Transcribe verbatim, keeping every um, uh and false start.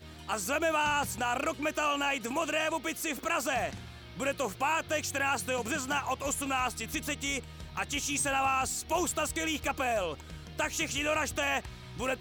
A zveme vás na Rock Metal Night v Modré Opici v Praze. Bude to v pátek čtrnáctého března od osmnáct třicet a těší se na vás spousta skvělých kapel. Tak všichni doražte, bude